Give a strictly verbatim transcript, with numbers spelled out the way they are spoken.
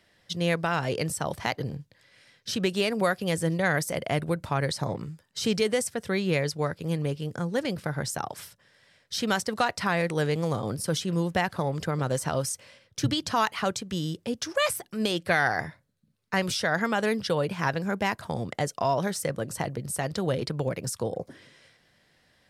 nearby in South Hetton. She began working as a nurse at Edward Potter's home. She did this for three years, working and making a living for herself. She must have got tired living alone, so she moved back home to her mother's house to be taught how to be a dressmaker. I'm sure her mother enjoyed having her back home, as all her siblings had been sent away to boarding school.